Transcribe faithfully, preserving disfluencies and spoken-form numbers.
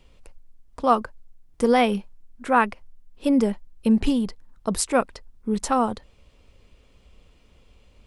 clog, delay, drag, hinder, impede, obstruct, retard.